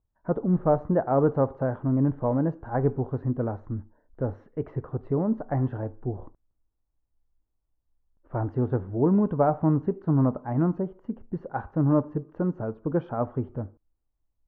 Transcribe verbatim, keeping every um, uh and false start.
hat umfassende Arbeitsaufzeichnungen in Form eines Tagebuches hinterlassen, das Exekutionseinschreibbuch. Franz Josef Wohlmuth war von siebzehnhunderteinundsechzig bis achtzehnhundertsiebzehn Salzburger Scharfrichter.